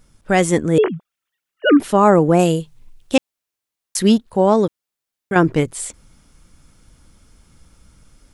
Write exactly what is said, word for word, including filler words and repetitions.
Presently, far away, came the sweet call of trumpets.